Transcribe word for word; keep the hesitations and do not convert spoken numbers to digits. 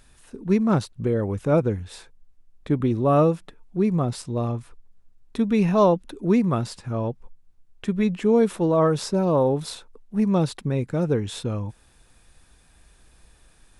we must bear with others. To be loved, we must love. To be helped, we must help. To be joyful ourselves, we must make others so.